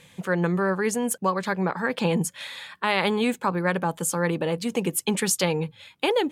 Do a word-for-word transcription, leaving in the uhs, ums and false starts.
for a number of reasons while we're talking about hurricanes. I, and you've probably read about this already, but I do think it's interesting and important